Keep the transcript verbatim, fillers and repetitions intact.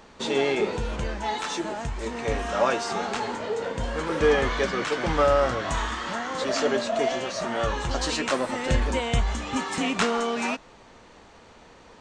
혹시 이렇게 나와 있어요. 팬분들께서 조금만 질서를 지켜주셨으면 다치실까봐 걱정이 크네요.